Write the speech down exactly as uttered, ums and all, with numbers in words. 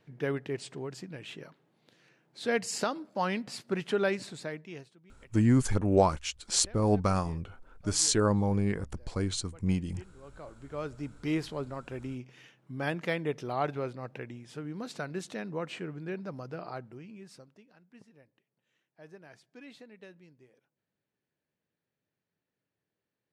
It gravitates towards inertia. So at some point, spiritualized society has to be... The youth had watched, spellbound, this ceremony at the place of meeting. It didn't work out because the base was not ready. Mankind at large was not ready. So we must understand what Sri Aurobindo and the mother are doing is something unprecedented. As an aspiration, it has been there.